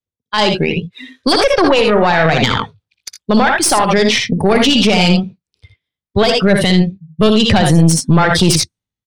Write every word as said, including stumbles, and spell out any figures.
I agree. Look at the waiver wire right now. LaMarcus Aldridge, Gorgie Jang, Blake Griffin, Boogie Cousins, Marquise